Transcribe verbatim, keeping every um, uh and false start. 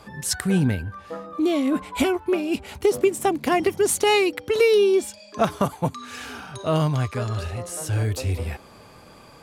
screaming. No, help me. There's been some kind of mistake, please. Oh, oh my God, it's so tedious.